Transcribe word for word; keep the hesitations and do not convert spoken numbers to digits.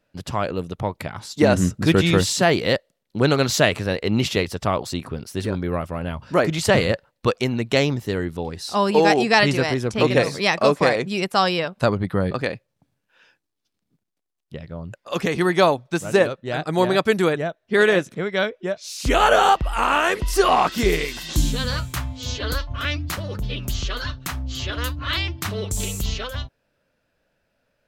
the title of the podcast. Yes. Mm-hmm. Could you true. say it? We're not going to say it because it initiates a title sequence. This yeah. wouldn't be right for right now. Right. Could you say it, but in the game theory voice? Oh, you oh, got you got to do it. Please, Take okay. it over. Yeah, go okay. for it. You, it's all you. That would be great. Okay. Yeah, go on. Okay, here we go. This Ready is it. Up. Yeah, I'm warming yeah. up into it. Yep. Here it is. Here we go. Yeah. Shut up! I'm talking. Shut up! Shut up! I'm talking. Shut up! Shut up! I'm talking. Shut up!